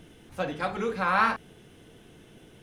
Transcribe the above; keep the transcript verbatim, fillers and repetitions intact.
สวัสดีครับคุณลูกค้า